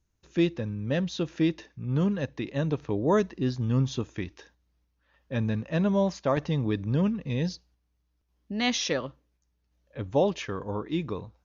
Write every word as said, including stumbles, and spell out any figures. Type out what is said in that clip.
Sufit and Mem Sufit, Nun at the end of a word is Nun Sufit. And an animal starting with Nun is Nesher, a vulture or eagle.